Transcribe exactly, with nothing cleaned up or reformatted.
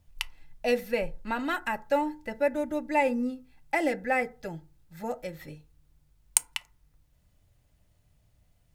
Eve, mama atɔ̃, teƒeɖoɖo blaenyi, ele blaetɔ̃ vɔ eve.